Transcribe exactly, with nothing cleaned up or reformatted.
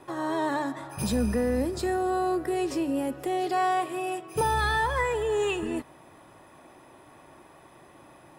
जुग जुग जियत रहे।